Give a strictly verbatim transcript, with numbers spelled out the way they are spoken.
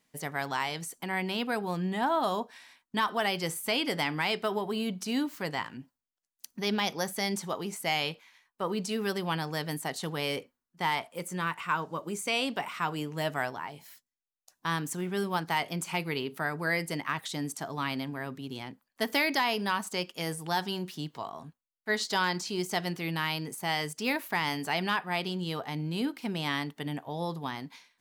of our lives. And our neighbor will know not what I just say to them, right? But what will you do for them? They might listen to what we say, but we do really want to live in such a way that it's not how what we say, but how we live our life. Um, so we really want that integrity for our words and actions to align, and we're obedient. The third diagnostic is loving people. First John two, seven through nine says, "Dear friends, I am not writing you a new command, but an old one,